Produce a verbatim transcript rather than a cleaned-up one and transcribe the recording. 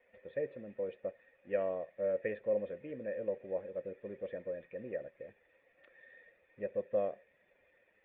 seitsemäntoista ja Phase kolme viimeinen elokuva, joka tuli tosiaan toi ensi jälkeen. Ja tota,